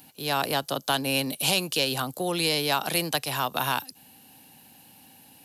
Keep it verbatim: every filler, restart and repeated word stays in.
ja, ja tota niin, henki ei ihan kulje ja rintakehä on vähän